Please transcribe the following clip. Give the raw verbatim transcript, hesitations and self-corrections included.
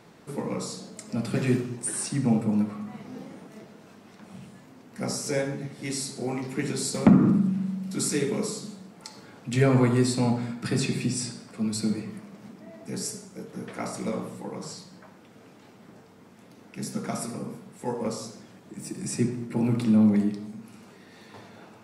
For us. Notre Dieu est si bon pour nous. God sent His only precious Son to save us. Dieu a envoyé son précieux Fils pour nous sauver. That's God's love for us. It's the God's love for us. C'est pour nous qu'il l'a envoyé.